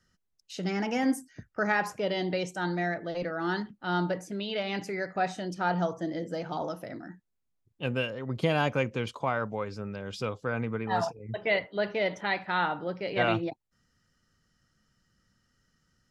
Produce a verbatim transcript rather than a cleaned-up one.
shenanigans, perhaps get in based on merit later on. Um, but to me, to answer your question, Todd Helton is a Hall of Famer. And the, we can't act like there's choir boys in there. So for anybody no, listening, look at look at Ty Cobb. Look at yeah. I mean, yeah.